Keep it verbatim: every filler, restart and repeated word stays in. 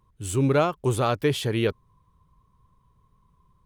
زمرہ قضاۃ شریعت